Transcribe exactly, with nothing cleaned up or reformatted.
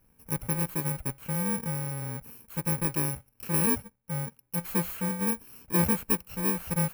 après ces entretiens, euh, c'est un regard clair, euh, accessible et respectueux sur un